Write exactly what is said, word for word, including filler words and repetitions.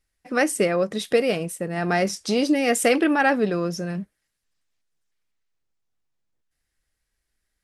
que vai ser, é outra experiência, né? Mas Disney é sempre maravilhoso, né?